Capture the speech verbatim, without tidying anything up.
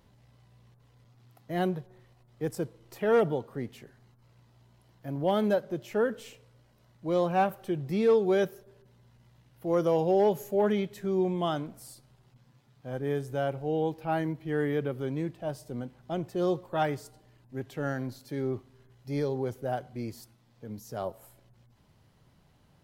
And it's a terrible creature, and one that the church will have to deal with for the whole forty-two months. That is, that whole time period of the New Testament until Christ returns to deal with that beast himself.